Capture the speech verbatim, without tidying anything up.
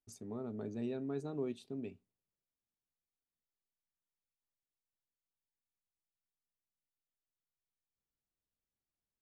semana, mas aí é mais na noite também.